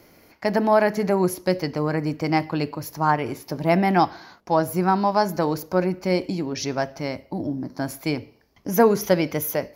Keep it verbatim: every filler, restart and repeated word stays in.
Kada morate da uspete da uradite nekoliko stvari istovremeno, pozivamo vas da usporite i uživate u umetnosti. Zaustavite se,